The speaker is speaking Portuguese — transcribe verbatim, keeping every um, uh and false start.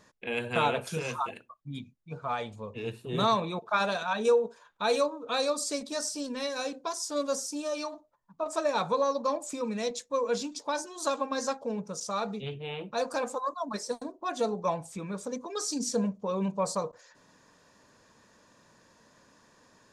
Cara, que Aham. raiva, bicho, que raiva. Não, e o cara, aí eu, aí eu, aí eu sei que assim, né? Aí passando assim, aí eu, eu falei, ah, vou lá alugar um filme, né? Tipo, a gente quase não usava mais a conta, sabe? Uhum. Aí o cara falou, não, mas você não pode alugar um filme. Eu falei, como assim você não, po- eu não posso alugar?